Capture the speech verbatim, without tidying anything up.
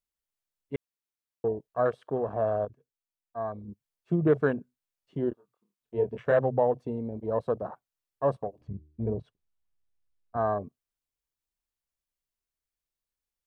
Yeah, so our school had um, two different tiers. We had the travel ball team, and we also had the house ball team in middle school. Um,